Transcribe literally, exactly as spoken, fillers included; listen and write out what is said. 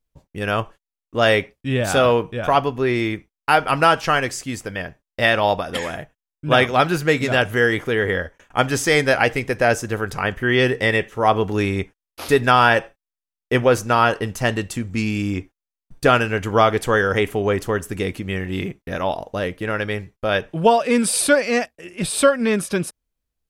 you know, like, yeah, so yeah. probably I'm, I'm not trying to excuse the man at all, by the way. no, like, I'm just making no. that very clear here. I'm just saying that I think that that's a different time period, and it probably did not, it was not intended to be done in a derogatory or hateful way towards the gay community at all. Like, you know what I mean? But well, in, cer- in certain instances,